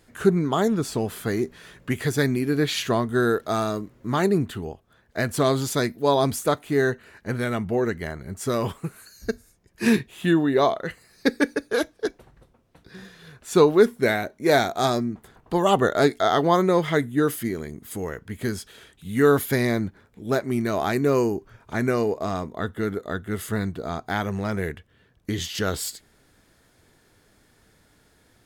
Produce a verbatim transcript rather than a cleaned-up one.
couldn't mine the sulfate because I needed a stronger uh, mining tool. And so I was just like, well, I'm stuck here, and then I'm bored again. And so here we are. So with that, yeah. Um, but Robert, I, I want to know how you're feeling for it, because you're a fan. Let me know. I know, I know. Um, our good, our good friend uh, Adam Leonard is just